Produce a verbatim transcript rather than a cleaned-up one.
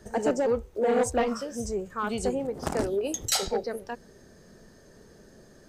अच्छा जब मैं अप्लायंसेस जी हाथ से ही मिक्स करूंगी, क्योंकि जब तक